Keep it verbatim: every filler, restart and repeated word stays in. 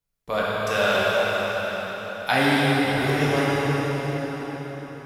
But, uh, I really like